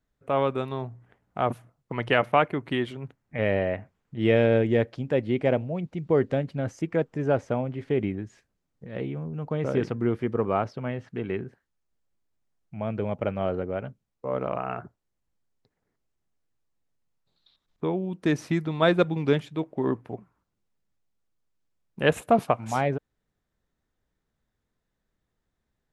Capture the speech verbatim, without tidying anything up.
Tava dando a, como é que é a faca e o queijo, né? É, e a, e a quinta dica era muito importante na cicatrização de feridas. E aí eu não Tá conhecia aí. sobre o fibroblasto, mas beleza. Manda uma pra nós agora. Bora lá. Sou o tecido mais abundante do corpo. Essa tá fácil. Mais